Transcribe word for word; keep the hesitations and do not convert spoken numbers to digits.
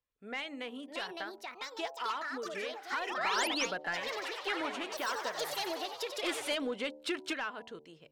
میں نہیں چاہتا کہ آپ مجھے ہر بار یہ بتائیں کہ مجھے کیا کرنا ہے۔ اس سے مجھے چڑچڑاہٹ ہوتی ہے۔